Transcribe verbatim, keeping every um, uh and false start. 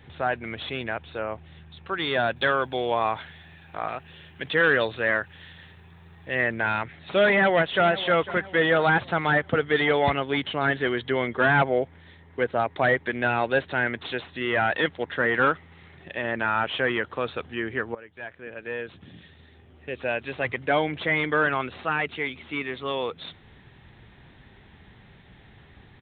siding the machine up, so it's pretty uh, durable uh, uh, materials there. And uh, so yeah, we'll try to show a quick video. Last time I put a video on the leach lines, it was doing gravel with a pipe, and now this time it's just the uh, infiltrator. And uh, I'll show you a close-up view here what exactly that is. It's uh, just like a dome chamber, and on the sides here you can see there's little